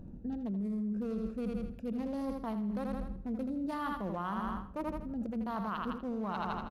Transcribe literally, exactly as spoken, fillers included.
นั่นแหละมึงคือคือคือถ้าเลิกไปมันก็มันก็ยิ่งยากกว่าวะก็มันจะเป็นตาบาปที่กูอ่ะ